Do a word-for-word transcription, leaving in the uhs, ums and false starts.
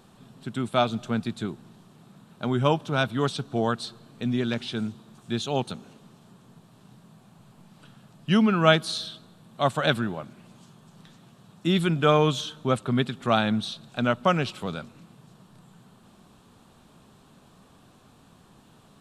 to two thousand twenty-two. And we hope to have your support in the election this autumn. Human rights are for everyone, even those who have committed crimes and are punished for them.